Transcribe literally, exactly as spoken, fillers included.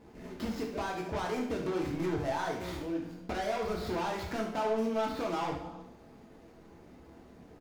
que se pague quarenta e dois mil reais para Elza Soares cantar o hino nacional.